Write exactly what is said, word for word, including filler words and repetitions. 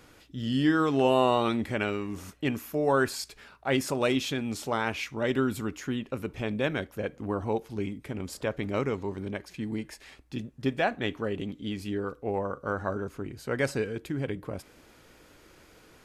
year-long kind of enforced isolation slash writer's retreat of the pandemic that we're hopefully kind of stepping out of over the next few weeks. Did did that make writing easier or, or harder for you? So I guess a, a two-headed question.